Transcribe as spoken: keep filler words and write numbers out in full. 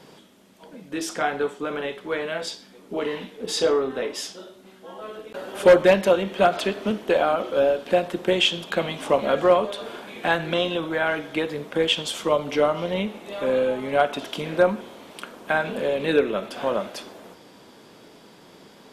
this kind of laminate veiners within several days. For dental implant treatment, there are uh, plenty of patients coming from abroad, and mainly we are getting patients from Germany, uh, United Kingdom, and uh, Netherlands, Holland.